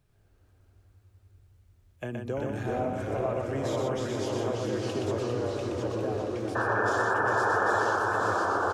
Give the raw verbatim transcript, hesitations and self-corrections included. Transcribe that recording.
and, and don't, don't have a lot of resources to help their kids grow up.